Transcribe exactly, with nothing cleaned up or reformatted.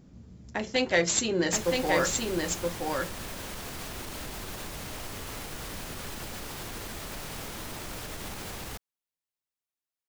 I think I've seen this before. I think I've seen this before.